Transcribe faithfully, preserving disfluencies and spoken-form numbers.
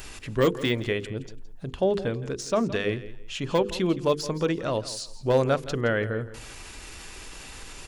She broke the engagement and told him that someday she hoped he would love somebody else well enough to marry her.